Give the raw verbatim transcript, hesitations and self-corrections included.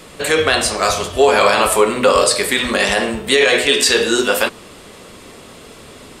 Købmand, som Rasmus Brohave han har fundet og skal filme med, han virker ikke helt til at vide, hvad fanden